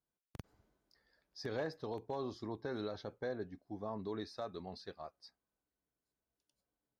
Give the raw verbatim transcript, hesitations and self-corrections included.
Ses restes reposent sous l'autel de la chapelle du couvent d'Olesa de Montserrat.